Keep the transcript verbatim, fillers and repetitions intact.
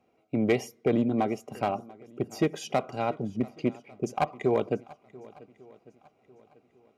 im Westberliner Magistrat, Bezirksstadtrat und Mitglied des Abgeordnetenhaus.